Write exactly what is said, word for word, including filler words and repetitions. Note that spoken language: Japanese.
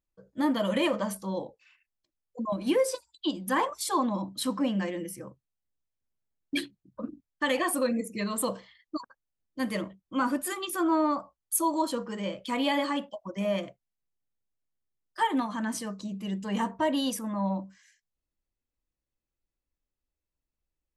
なんだろう、例を出すと、この友人に財務省の職員がいるんですよ。彼がすごいんですけど、そう、まあなんていうの、まあ普通にその、総合職で、キャリアで入った子で、彼の話を聞いてると、やっぱり、その、